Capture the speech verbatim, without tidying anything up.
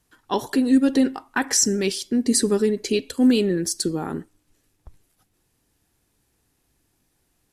Auch gegenüber den Achsenmächten die Souveränität Rumäniens zu wahren.